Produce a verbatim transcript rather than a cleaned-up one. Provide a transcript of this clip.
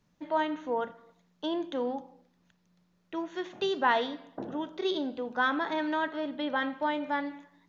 point four into two hundred fifty by root three into gamma m naught will be one point one.